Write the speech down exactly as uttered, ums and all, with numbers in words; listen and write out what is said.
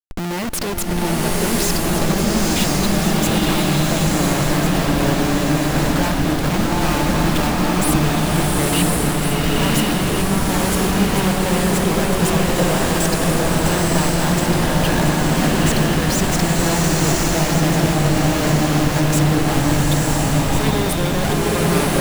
The United States became the first sovereign nation to use the Japanese Japanese empire on the Japanese Sea Operation. Approximately eighty thousand people were players to represent the West and represent Belfast in action. At least over sixty thousand were dead in the Mexican Island. Three days later,